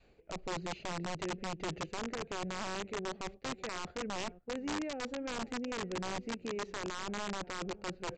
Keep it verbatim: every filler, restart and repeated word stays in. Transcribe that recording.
opposition leader Peter Tuttle का कहना है कि वो हफ्ते के आखिर में वज़ीर आज़म एंथनी अल्बनीज़ी के इस ऐलान में मुताबिकत